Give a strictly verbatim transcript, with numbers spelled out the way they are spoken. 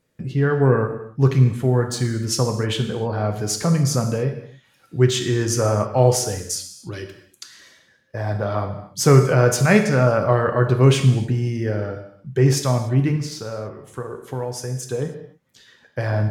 Here we're looking forward to the celebration that we'll have this coming Sunday, which is uh, All Saints, right? And um, so uh, tonight uh, our, our devotion will be uh, based on readings uh, for, for All Saints Day. And